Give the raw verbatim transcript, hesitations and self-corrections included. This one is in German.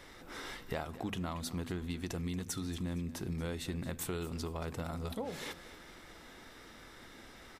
ja, gute Nahrungsmittel wie Vitamine zu sich nimmt, Möhrchen, Äpfel und so weiter. Also oh.